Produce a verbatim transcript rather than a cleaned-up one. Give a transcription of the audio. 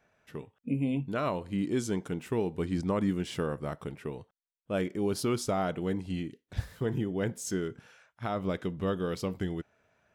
control. Mm-hmm. Now he is in control, but he's not even sure of that control. Like, it was so sad when he when he went to have like a burger or something with